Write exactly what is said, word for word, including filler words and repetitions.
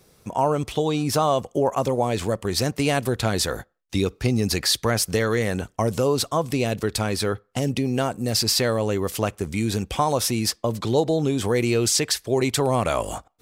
are employees of or otherwise represent the advertiser. The opinions expressed therein are those of the advertiser and do not necessarily reflect the views and policies of Global News Radio six forty Toronto.